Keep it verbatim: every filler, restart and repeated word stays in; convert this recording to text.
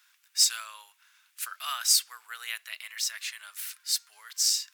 So, for us, we're really at that intersection of sports